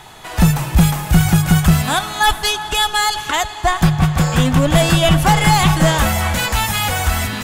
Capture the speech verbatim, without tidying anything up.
الله في الجمال حتى يقول لي الفرح ذا